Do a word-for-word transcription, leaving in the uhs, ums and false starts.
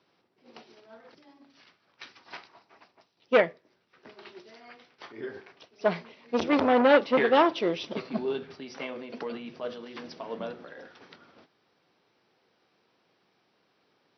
Here. Here. Sorry. Just read my note to Here. the vouchers. If you would, please stand with me for the Pledge of Allegiance, followed by the prayer.